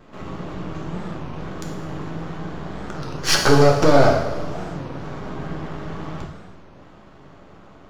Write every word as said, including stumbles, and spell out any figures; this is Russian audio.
Школота.